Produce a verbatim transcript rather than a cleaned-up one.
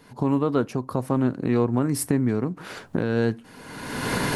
Bu konuda da çok kafanı yormanı istemiyorum. Ee,